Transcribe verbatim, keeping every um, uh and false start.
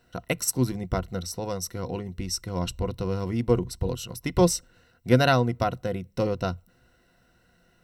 a exkluzívny partner Slovenského olympijského a športového výboru, spoločnosť Typos, generálni partneri Toyota.